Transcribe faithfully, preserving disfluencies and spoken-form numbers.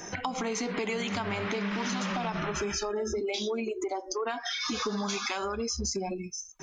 Ofrece periódicamente cursos para profesores de lengua y literatura y comunicadores sociales.